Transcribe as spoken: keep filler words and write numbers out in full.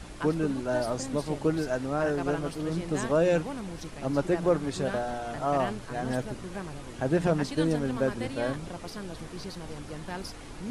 كل الاصناف وكل الانواع زي ما تقول انت صغير، اما تكبر مش اه يعني هتفهم الدنيا من بدري، فاهم؟